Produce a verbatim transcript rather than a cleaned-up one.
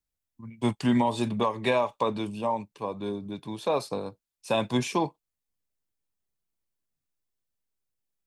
De plus manger de burger, pas de viande, pas de, de tout ça, ça, c'est un peu chaud.